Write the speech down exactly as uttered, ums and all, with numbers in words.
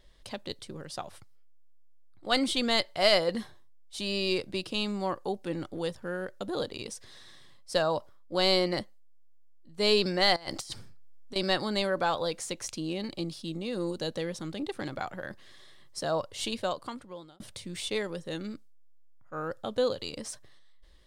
kept it to herself. When she met Ed, she became more open with her abilities. So when they met, they met when they were about like sixteen, and he knew that there was something different about her. So she felt comfortable enough to share with him her abilities.